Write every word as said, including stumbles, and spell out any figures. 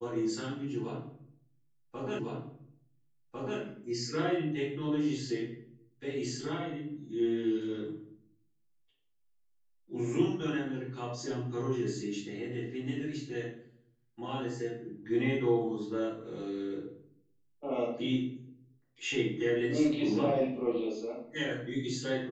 var, insan gücü var. Fakat var. Fakat İsrail'in teknolojisi ve İsrail'in e, uzun dönemleri kapsayan projesi işte hedefi nedir? İşte maalesef Güneydoğumuzda e, Evet. bir şey devlet Büyük kurulan İsrail projesi. evet Büyük İsrail